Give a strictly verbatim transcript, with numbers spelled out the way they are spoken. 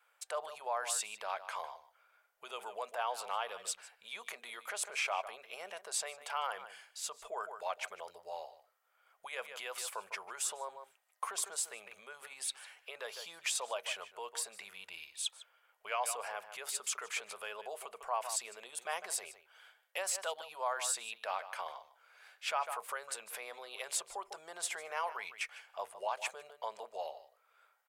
W R C dot com. With over one thousand items, you can do your Christmas shopping and at the same time support Watchmen on the Wall. We have gifts from Jerusalem, Christmas-themed movies, and a huge selection of books and D V Ds. We also have gift subscriptions available for the Prophecy in the News magazine. S W R C dot com. Shop for friends and family and support the ministry and outreach of Watchmen on the Wall.